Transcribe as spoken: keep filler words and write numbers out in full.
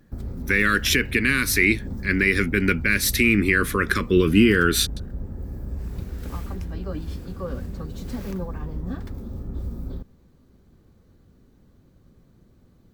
They are Chip Ganassi, and they have been the best team here for a couple of years. 아, 잠시만. 이거 이거 저기 주차 등록을 안 했나?